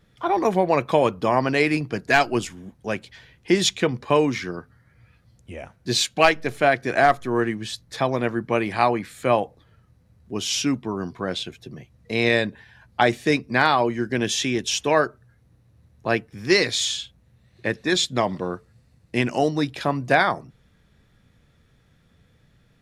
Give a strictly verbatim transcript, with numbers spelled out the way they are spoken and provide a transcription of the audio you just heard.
I don't know if I want to call it dominating, but that was like his composure. Yeah. Despite the fact that afterward he was telling everybody how he felt was super impressive to me. And I think now you're going to see it start like this at this number and only come down.